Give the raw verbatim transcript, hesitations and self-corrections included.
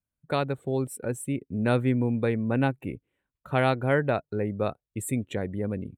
ꯀꯥꯗꯥ falls ꯑꯁꯤ ꯅꯚꯤ ꯃꯨꯝꯕꯥꯏ ꯃꯅꯥꯛꯀꯤ ꯈꯥꯔꯘꯔꯗ ꯂꯩꯕ ꯏꯁꯤꯡꯆꯥꯏꯕꯤ ꯑꯃꯅꯤ꯫